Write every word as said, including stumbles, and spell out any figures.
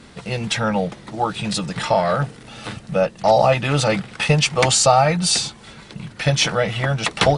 internal workings of the car. But all I do is I pinch both sides. You pinch it right here and just pull